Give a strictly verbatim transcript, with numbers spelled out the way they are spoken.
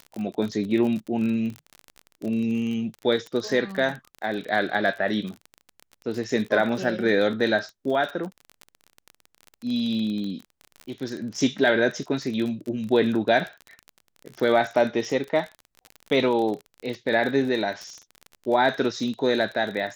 como conseguir un, un, un puesto cerca al, al, a la tarima. Entonces entramos okay. alrededor de las cuatro y, y pues sí, la verdad sí conseguí un, un buen lugar. Fue bastante cerca, pero esperar desde las cuatro o cinco de la tarde hasta